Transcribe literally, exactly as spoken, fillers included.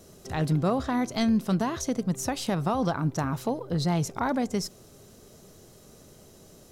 Uit Boogaard en vandaag zit ik met Sascha Walde aan tafel. Zij is arbeids